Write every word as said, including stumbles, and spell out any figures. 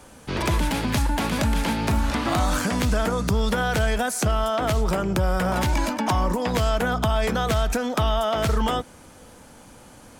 Ақындар ұлдар айға салғанда, арулары айналатын арман.